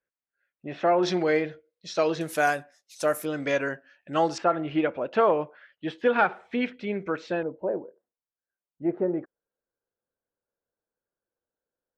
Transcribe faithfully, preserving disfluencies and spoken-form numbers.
You start losing weight, you start losing fat, you start feeling better, and all of a sudden you hit a plateau, you still have fifteen percent to play with. You can